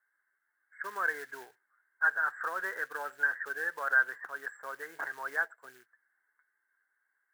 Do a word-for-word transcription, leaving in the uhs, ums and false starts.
شماره دو، از افراد ابراز نشده با روش‌های ساده‌ای حمایت کنید.